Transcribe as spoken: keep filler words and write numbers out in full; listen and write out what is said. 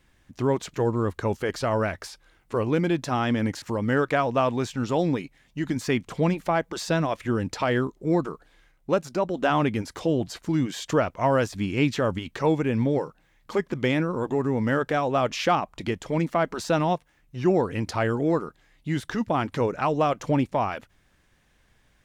Throat supporter of Cofix R X. For a limited time, and it's for America Out Loud listeners only, you can save twenty-five percent off your entire order. Let's double down against colds, flus, strep, R S V, H R V, COVID, and more. Click the banner or go to America Out Loud shop to get twenty-five percent off your entire order. Use coupon code out loud twenty-five.